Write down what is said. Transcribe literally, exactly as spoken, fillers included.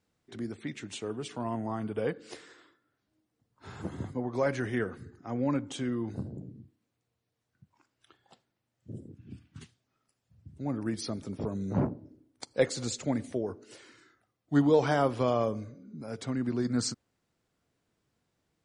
to be the featured service for online today. But we're glad you're here. I wanted to I wanted to read something from Exodus twenty-four. We will have uh, uh, Tony will be leading us